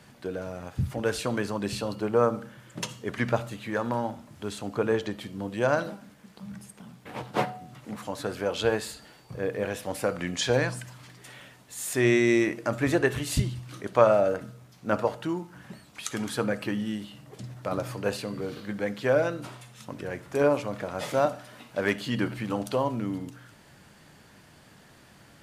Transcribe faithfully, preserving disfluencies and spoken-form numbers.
de la Fondation Maison des Sciences de l'Homme, et plus particulièrement de son collège d'études mondiales, où Françoise Vergès est responsable d'une chaire. C'est un plaisir d'être ici, et pas n'importe où, puisque nous sommes accueillis par la Fondation Gulbenkian, son directeur, Jean Carassa, avec qui, depuis longtemps, nous